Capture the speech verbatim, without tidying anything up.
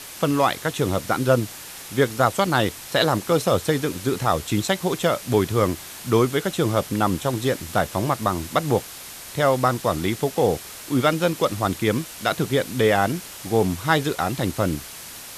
phân loại các trường hợp giãn dân. Việc rà soát này sẽ làm cơ sở xây dựng dự thảo chính sách hỗ trợ bồi thường đối với các trường hợp nằm trong diện giải phóng mặt bằng bắt buộc. Theo Ban Quản lý phố cổ, Ủy ban nhân dân quận Hoàn Kiếm đã thực hiện đề án gồm hai dự án thành phần.